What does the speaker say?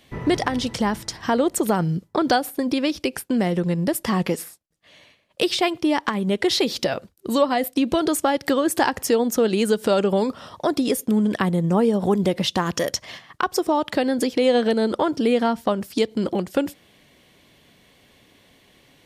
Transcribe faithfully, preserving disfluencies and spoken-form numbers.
Mit Angie Klaft, hallo zusammen und das sind die wichtigsten Meldungen des Tages. Ich schenke dir eine Geschichte. So heißt die bundesweit größte Aktion zur Leseförderung und die ist nun in eine neue Runde gestartet. Ab sofort können sich Lehrerinnen und Lehrer von vierten und fünften